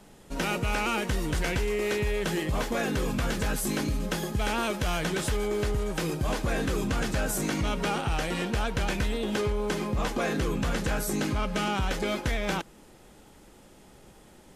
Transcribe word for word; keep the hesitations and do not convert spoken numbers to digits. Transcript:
bàbá àdùnṣàrẹ́ ọpẹ́ ló máa já sí. bàbá Yusufu ọpẹ́ ló máa já sí. bàbá àìlága níyó ọpẹ́ ló máa já sí. bàbá àjọkẹ́